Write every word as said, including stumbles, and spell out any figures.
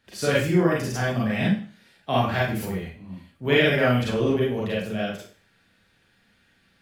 So if you were entertained my man, I'm happy for you. Mm. We're going to go into a little bit more depth about